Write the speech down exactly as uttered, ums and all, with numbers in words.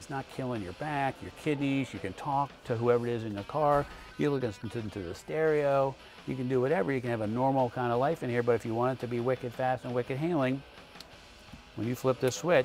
It's not killing your back, your kidneys. You can talk to whoever it is in the car. You can listen to the stereo. You can do whatever. You can have a normal kind of life in here, but if you want it to be wicked fast and wicked handling, when you flip this switch,